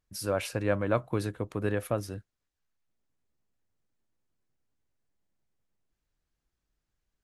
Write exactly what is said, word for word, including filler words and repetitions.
Eu acho que seria a melhor coisa que eu poderia fazer.